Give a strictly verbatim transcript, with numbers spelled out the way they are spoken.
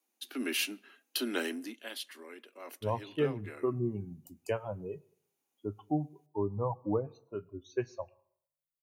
permission to name the asteroid after L'ancienne Hidalgo. Commune du Caranais se trouve au nord-ouest de Cessan.